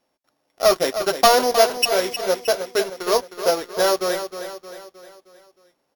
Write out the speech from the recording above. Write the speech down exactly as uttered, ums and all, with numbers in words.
Okay, so the final demonstration, I've set the printer up, so it's now going